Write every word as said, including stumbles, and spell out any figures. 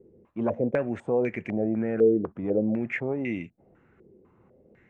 y la gente abusó de que tenía dinero y le pidieron mucho y,